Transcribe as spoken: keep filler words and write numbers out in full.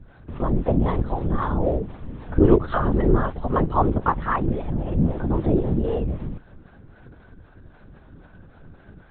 มันเป็นงานของเราคือลูกค้ามันมาเพราะมันพร้อมจะปะทะอยู่แล้วเองก็ต้องใจเย็น